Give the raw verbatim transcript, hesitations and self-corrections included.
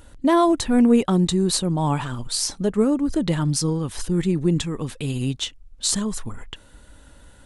Now turn we unto Sir Marhaus, that rode with a damsel of thirty winter of age, southward.